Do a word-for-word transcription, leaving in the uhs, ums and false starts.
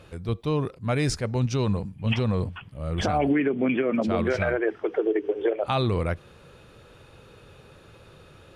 Dottor Maresca, buongiorno. Buongiorno uh, Ciao Guido, buongiorno. Ciao, buongiorno agli ascoltatori, buongiorno. Allora,